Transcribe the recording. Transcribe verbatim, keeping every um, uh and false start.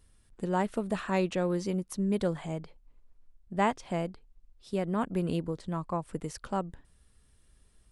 The life of the Hydra was in its middle head. That head he had not been able to knock off with his club.